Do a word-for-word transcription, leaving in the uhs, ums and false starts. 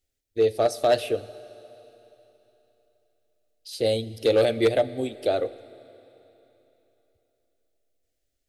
de fast fashion, Shein, que los envíos eran muy caros.